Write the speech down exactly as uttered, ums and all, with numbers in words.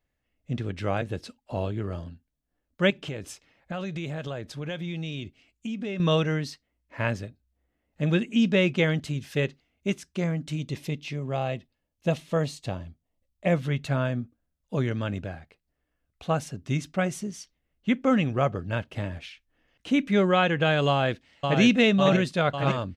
into a drive that's all your own. Brake kits, L E D headlights, whatever you need, eBay Motors has it. And with eBay Guaranteed Fit, it's guaranteed to fit your ride the first time, every time, or your money back. Plus, at these prices, you're burning rubber, not cash. Keep your ride or die alive at ebay motors dot com.